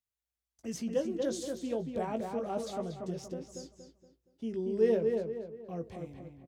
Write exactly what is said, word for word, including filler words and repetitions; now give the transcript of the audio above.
is he doesn't just feel bad for us from a distance. He lived our pain.